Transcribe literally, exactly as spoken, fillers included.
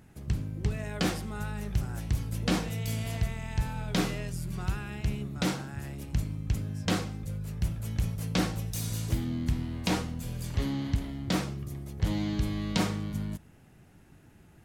Where is my mind? Where is my mind?